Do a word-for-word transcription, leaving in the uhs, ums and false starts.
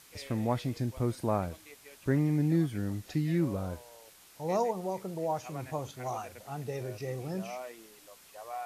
is from Washington Post Live, bringing the newsroom to you live. Hello and welcome to Washington Post Live. I'm David J. Lynch.